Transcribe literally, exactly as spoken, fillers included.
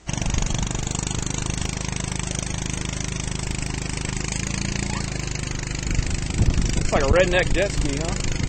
Looks like a redneck jet ski, huh?